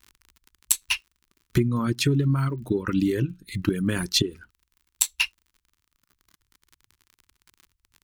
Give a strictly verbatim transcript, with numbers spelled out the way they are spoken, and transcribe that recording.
Pingo acholi maro guro lyel i dwe me acel.